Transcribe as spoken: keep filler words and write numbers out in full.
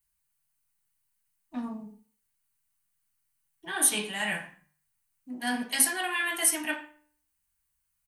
Mm. No, sí, claro. No, eso normalmente siempre